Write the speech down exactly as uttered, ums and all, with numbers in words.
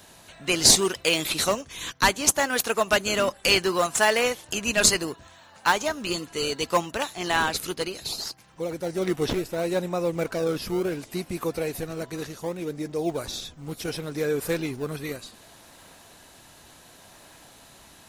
del Sur en Gijón. Allí está nuestro compañero Edu González. Y dinos, Edu, ¿hay ambiente de compra en las fruterías? Hola, ¿qué tal, Yoli? Pues sí, está ya animado el mercado del Sur, el típico tradicional de aquí de Gijón, y vendiendo uvas. Muchos en el día de hoy. Celi, buenos días.